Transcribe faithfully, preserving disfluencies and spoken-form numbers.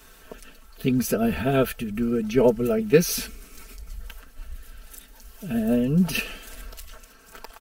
things I have to do a job like this. And